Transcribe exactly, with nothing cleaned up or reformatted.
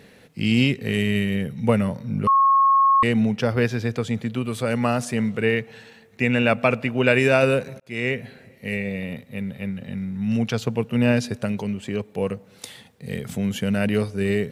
Y eh, bueno, lo que muchas veces estos institutos además siempre tienen la particularidad que eh, en, en, en muchas oportunidades están conducidos por eh, funcionarios de